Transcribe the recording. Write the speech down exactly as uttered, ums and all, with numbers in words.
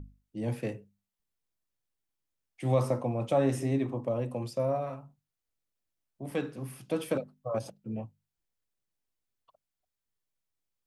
Bien fait. Tu vois ça comment? Tu as essayé de préparer comme ça? Vous faites, vous- toi, tu fais la préparation comment?